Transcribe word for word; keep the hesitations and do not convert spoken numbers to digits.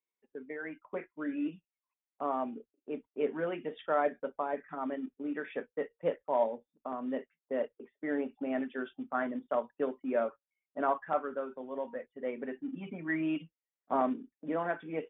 It's a very quick read. Um, it, it really describes the five common leadership pit, pitfalls um, that, that experienced managers can find themselves guilty of. And I'll cover those a little bit today, but it's an easy read. Um, you don't have to be a